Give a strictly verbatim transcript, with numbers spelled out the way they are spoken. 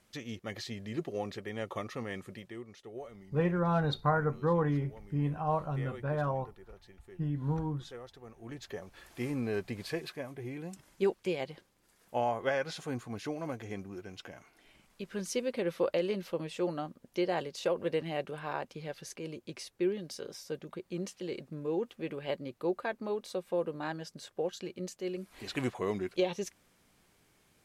I, man kan sige lillebroren til den her Contraman, fordi det er jo den store af mine. Later on, as part of Brody being out on the bale, he moves. Det er også, det var en O L E D-skærm. Det er en uh, digital skærm, det hele, ikke? Jo, det er det. Og hvad er det så for informationer, man kan hente ud af den skærm? I princippet kan du få alle informationer. Det, der er lidt sjovt ved den her, at du har de her forskellige experiences, så du kan indstille et mode. Vil du have den i go-kart mode, så får du meget mere sådan en sportslig indstilling. Det skal vi prøve om lidt. Ja, det skal